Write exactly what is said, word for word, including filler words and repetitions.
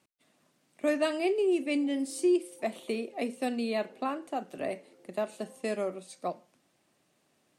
Roedd angen i ni fynd yn syth felly aethon ni â'r plant adre gyda'r llythyr o'r ysgol.